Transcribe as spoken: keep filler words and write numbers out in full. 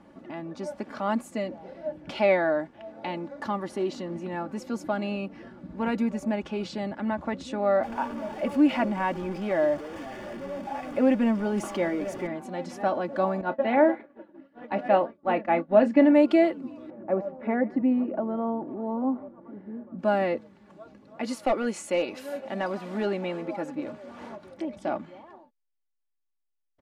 and just the constant care and conversations. You know, this feels funny. What do I do with this medication? I'm not quite sure. If we hadn't had you here, it would have been a really scary experience. And I just felt like going up there, I felt like I was going to make it. I was prepared to be a little, little, but I just felt really safe. And that was really mainly because of you. So.